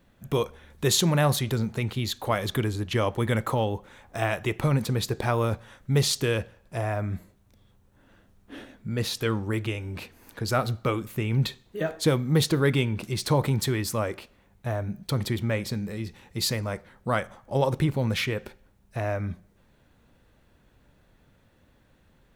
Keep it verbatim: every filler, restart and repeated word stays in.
but there's someone else who doesn't think he's quite as good as the job. We're going to call uh, the opponent to Mister Peller, Mister Um, Mister Rigging, because that's boat themed. Yeah. So Mister Rigging is talking to his like, um, talking to his mates, and he's he's saying like, right, a lot of the people on the ship, um,